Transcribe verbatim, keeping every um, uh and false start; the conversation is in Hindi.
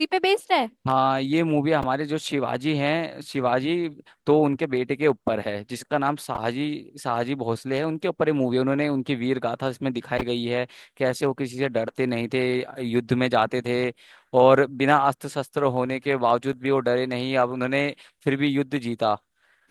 पे बेस्ड है? हाँ, ये मूवी हमारे जो शिवाजी हैं, शिवाजी तो उनके बेटे के ऊपर है, जिसका नाम शाहजी शाहजी भोसले है, उनके ऊपर ये मूवी उन्होंने उनकी वीर गाथा इसमें दिखाई गई है। कैसे वो किसी से डरते नहीं थे, युद्ध में जाते थे, और बिना अस्त्र शस्त्र होने के बावजूद भी वो डरे नहीं, अब उन्होंने फिर भी युद्ध जीता।